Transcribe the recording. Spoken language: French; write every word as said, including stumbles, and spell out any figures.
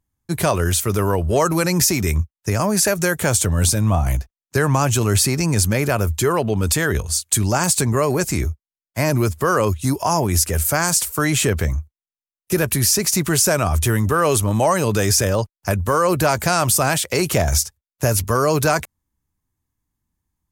Colors for their award-winning seating, they always have their customers in mind. Their modular seating is made out of durable materials to last and grow with you. And with Burrow, you always get fast, free shipping. Get up to sixty percent off during Burrow's Memorial Day sale at burrow dot com slash A cast. That's burrow dot com.